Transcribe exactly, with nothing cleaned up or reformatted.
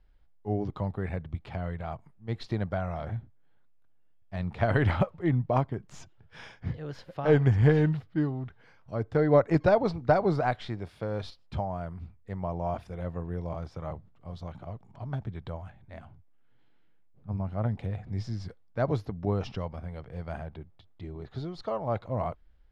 all the concrete had to be carried up, mixed in a barrow, and carried up in buckets. It was fun. And hand filled. I tell you what, if that wasn't, that was actually the first time in my life that I ever realised that I, I was like, I, I'm happy to die now. I'm like, I don't care. This is, that was the worst job I think I've ever had to, to deal with, because it was kind of like, all right,